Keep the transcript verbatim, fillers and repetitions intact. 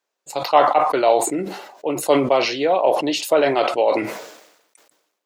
Vertrag abgelaufen und von Bashir auch nicht verlängert worden.